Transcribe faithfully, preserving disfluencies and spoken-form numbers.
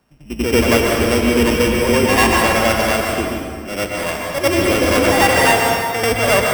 Because